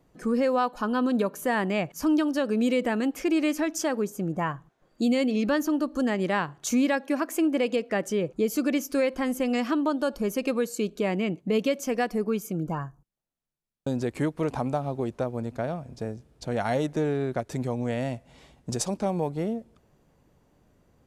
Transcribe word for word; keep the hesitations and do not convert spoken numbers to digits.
교회와 광화문 역사 안에 성경적 의미를 담은 트리를 설치하고 있습니다. 이는 일반 성도뿐 아니라 주일학교 학생들에게까지 예수 그리스도의 탄생을 한 번 더 되새겨볼 수 있게 하는 매개체가 되고 있습니다. 이제 교육부를 담당하고 있다 보니까요. 이제 저희 아이들 같은 경우에 이제 성탄목이